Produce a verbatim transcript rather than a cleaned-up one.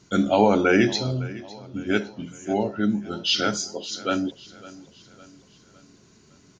An hour later, he had before him a chest of Spanish.